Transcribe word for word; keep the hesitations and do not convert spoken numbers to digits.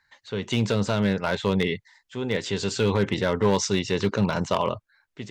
所以竞争上面来说，你 Junior 其实是会比较弱势一些，就更难找了。毕